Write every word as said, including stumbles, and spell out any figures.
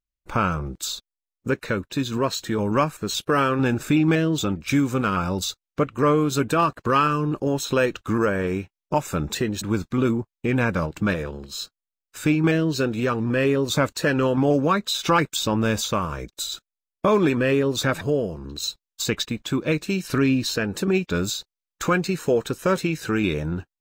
pounds. The coat is rusty or rufous brown in females and juveniles, but grows a dark brown or slate gray, often tinged with blue, in adult males. Females and young males have ten or more white stripes on their sides. Only males have horns, sixty to eighty-three centimeters, twenty-four to thirty-three in